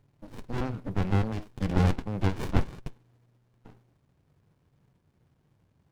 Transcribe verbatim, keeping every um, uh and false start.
Nun übernehme ich die leitende Hand.